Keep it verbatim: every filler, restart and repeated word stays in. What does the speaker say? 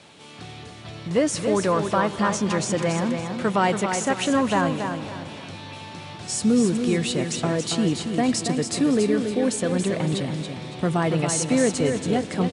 This four-door, five-passenger sedan provides exceptional value. Smooth gear shifts are achieved thanks to the two liter four-cylinder engine, providing a spirited yet comfortable